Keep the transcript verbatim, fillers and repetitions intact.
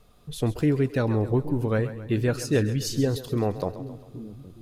sont prioritairement recouvrés et versés à l'huissier instrumentant.